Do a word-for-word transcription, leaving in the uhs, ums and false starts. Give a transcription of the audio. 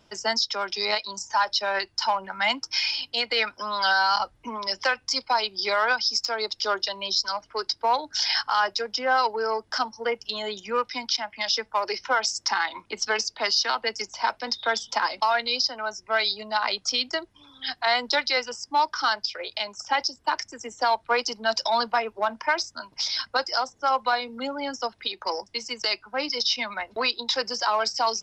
presents Georgia in such a tournament. In the uh, thirty-five-year history of Georgia national football, uh, Georgia will compete in the European Championship for the first time. It's very special that it's happened first time. Our nation was very united. And Georgia is a small country, and such a success is celebrated not only by one person, but also by millions of people. This is a great achievement. We introduce ourselves